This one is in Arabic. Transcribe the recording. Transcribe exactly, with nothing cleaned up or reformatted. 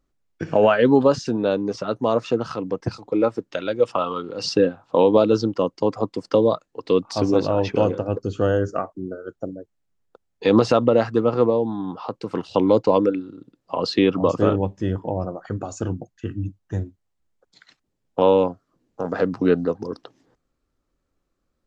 هو عيبه بس ان ان ساعات ما اعرفش ادخل البطيخه كلها في التلاجة فما بيبقاش ساقع، فهو بقى لازم تقطعه تحطه في طبق وتقعد تسيبه حصل، يسقع اه تقعد شويه. تحط شوية يسقع في ال- في التلاجة. يعني مثلا ساعات بريح دماغي بقى وأقوم حاطه في الخلاط وعامل عصير بقى، عصير فاهم. البطيخ، اه أنا بحب عصير البطيخ جدا. اه انا بحبه جدا برضه.